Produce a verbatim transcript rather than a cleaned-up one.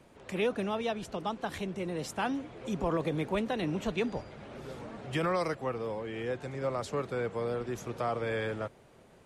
Creo que no había visto tanta gente en el stand y por lo que me cuentan en mucho tiempo. Yo no lo recuerdo y he tenido la suerte de poder disfrutar de la